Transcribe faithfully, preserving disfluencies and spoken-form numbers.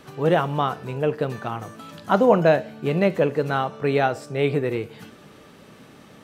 ഒരമ്മ നിങ്ങൾക്കും കാണും. അതുകൊണ്ട് എന്നെ കേൾക്കുന്ന പ്രിയ സ്നേഹിതരെ,